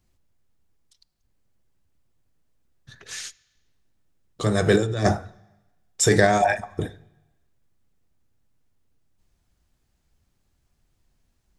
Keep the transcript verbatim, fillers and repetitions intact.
Con la pelota se cagaba de hambre.